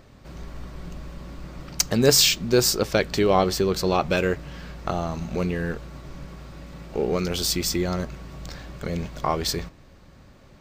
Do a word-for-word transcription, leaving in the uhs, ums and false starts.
And this this effect too obviously looks a lot better um, when you're when there's a C C on it. I mean, obviously.